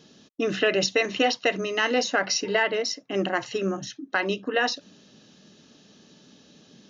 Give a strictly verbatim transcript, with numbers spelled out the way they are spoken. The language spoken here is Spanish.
Inflorescencias terminales o axilares, en racimos, panículas